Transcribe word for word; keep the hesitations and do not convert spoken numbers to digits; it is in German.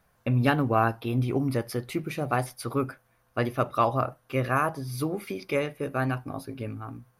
Im Januar gehen die Umsätze typischerweise zurück, weil die Verbraucher gerade so viel Geld für Weihnachten ausgegeben haben.